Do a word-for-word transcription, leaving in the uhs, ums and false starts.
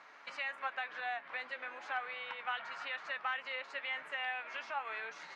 Zwycięstwa, także będziemy musieli walczyć jeszcze bardziej, jeszcze więcej w Rzeszowie już.